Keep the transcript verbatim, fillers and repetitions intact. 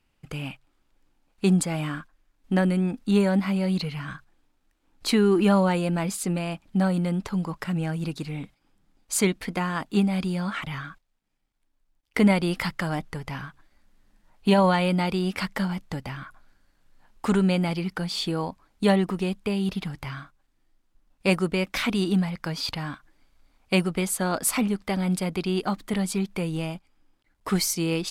네, 인자야, 너는 예언하여 이르라. 주 여호와의 말씀에 너희는 통곡하며 이르기를 슬프다 이날이여 하라. 그날이 가까웠도다. 여호와의 날이 가까웠도다. 구름의 날일 것이요 열국의 때이리로다. 애굽에 칼이 임할 것이라. 애굽에서 살육당한 자들이 엎드러질 때에 구스의